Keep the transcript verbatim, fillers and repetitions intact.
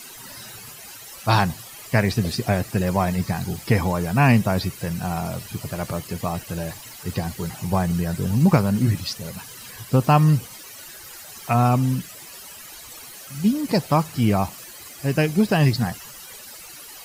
vähän kärjistetysti ajattelee vain ikään kuin kehoa ja näin, tai sitten ää, psykoterapeutti, joka ajattelee ikään kuin vain mielenterveyden. Mukaan yhdistelmä. Tota, ähm, minkä takia, tai kysytään ensiksi näin,